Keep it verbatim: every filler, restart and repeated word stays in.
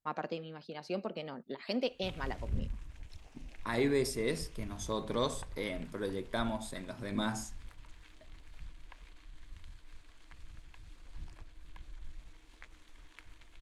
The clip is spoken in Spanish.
aparte de mi imaginación, porque no, la gente es mala conmigo. Hay veces que nosotros eh, proyectamos en los demás